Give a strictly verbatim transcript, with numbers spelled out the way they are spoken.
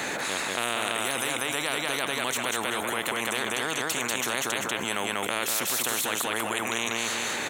yeah, they, they, they got they got, they got much better real quick. I mean, they're they're the team that drafted, you know, you know, uh, superstars like Ray Whitney,